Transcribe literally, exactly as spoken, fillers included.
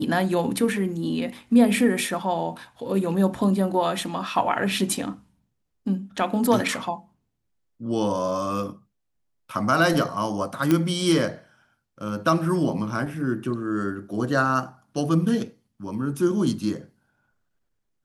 你呢？有就是你面试的时候，或有没有碰见过什么好玩儿的事情？嗯，找工作的时候。我坦白来讲啊，我大学毕业，呃，当时我们还是就是国家包分配，我们是最后一届。